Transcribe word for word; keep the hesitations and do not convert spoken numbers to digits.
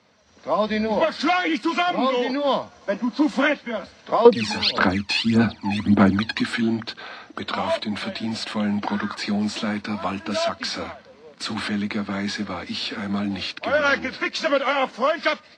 Trau dich nur. Was schlage ich zusammen? Trau dich nur. Wenn du zu frech wirst. Trau dich nur. Dieser Streit hier, nebenbei mitgefilmt, betraf den verdienstvollen Produktionsleiter Walter Sachser. Zufälligerweise war ich einmal nicht gemeint. Eure Gefixe mit eurer Freundschaft